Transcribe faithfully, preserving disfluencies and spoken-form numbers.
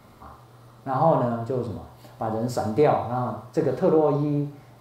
然后呢就什么把人闪掉，然后这个特洛伊